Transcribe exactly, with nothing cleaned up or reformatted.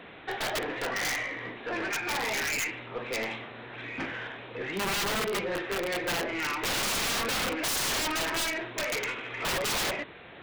Okay. If you really need to figure that out, okay.